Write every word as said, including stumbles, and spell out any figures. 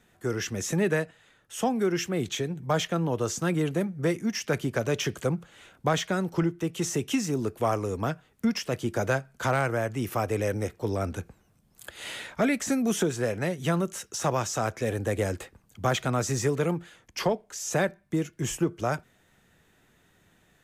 Görüşmesini de son görüşme için başkanın odasına girdim ve üç dakikada çıktım. Başkan kulüpteki sekiz yıllık varlığıma üç dakikada karar verdi ifadelerini kullandı. Alex'in bu sözlerine yanıt sabah saatlerinde geldi. Başkan Aziz Yıldırım çok sert bir üslupla